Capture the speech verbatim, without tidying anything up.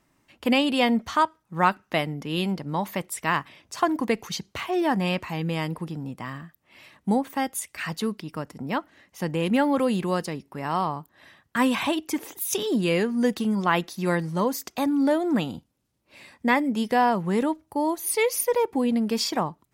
캐네디언 팝 록 밴드인 The Moffetts가 천구백구십팔 년에 발매한 곡입니다. Moffetts 가족이거든요. 그래서 네 명으로 이루어져 있고요. I hate to see you looking like you're lost and lonely. 난 네가 외롭고 쓸쓸해 보이는 게 싫어.